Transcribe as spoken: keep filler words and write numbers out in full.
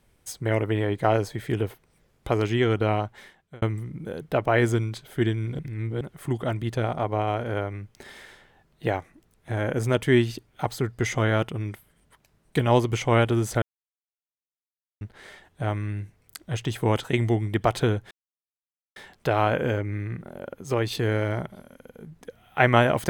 es mehr oder weniger egal ist, wie viele Passagiere da ähm, dabei sind für den ähm, Fluganbieter, aber ähm, ja, äh, es ist natürlich absolut bescheuert und genauso bescheuert ist es halt ähm, Stichwort Regenbogendebatte, da ähm, solche einmal auf der